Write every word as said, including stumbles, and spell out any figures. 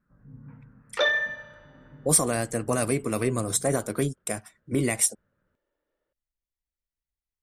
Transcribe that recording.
Osalejatel pole võib-olla võimalust näidata kõike, milleks